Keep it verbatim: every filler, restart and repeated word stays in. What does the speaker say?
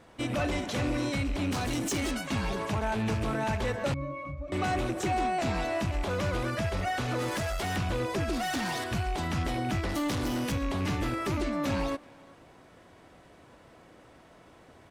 গলি খেমি এন্টি মারিছে পড়ার লোকর আগে তো মারিছে